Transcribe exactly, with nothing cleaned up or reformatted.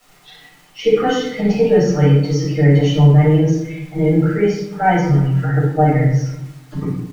She pushed continuously to secure additional venues and increased prize money for her players.